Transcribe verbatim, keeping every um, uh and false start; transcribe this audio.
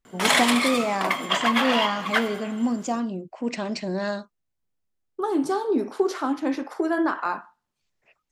吴三桂呀、吴三桂呀，还有一个是孟姜女哭长城啊。孟姜女哭长城是哭的哪儿？